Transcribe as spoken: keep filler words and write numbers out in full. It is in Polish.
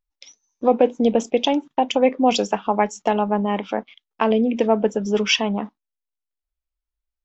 Wobec niebezpieczeństwa człowiek może zachować stalowe nerwy, ale nigdy wobec wzruszenia.